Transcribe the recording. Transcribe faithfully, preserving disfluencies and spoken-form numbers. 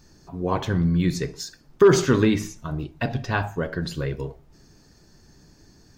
Water Music's first release on the Epitaph Records label.